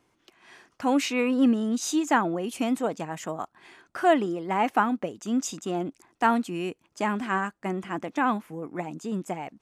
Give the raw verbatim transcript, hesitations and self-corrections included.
同时，一名西藏维权作家说，克里来访北京期间，当局将她跟她的丈夫软禁在